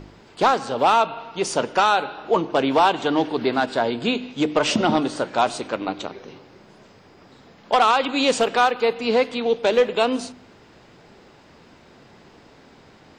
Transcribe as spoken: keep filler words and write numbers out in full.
क्या जवाब ये सरकार उन परिवारजनों को देना चाहेगी? ये प्रश्न हम इस सरकार से करना चाहते हैं। और आज भी ये सरकार कहती है कि वो पैलेट गन्स